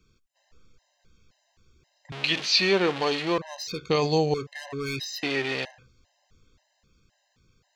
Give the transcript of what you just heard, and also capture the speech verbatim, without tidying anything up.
Гетеры майора Соколова, первая серия.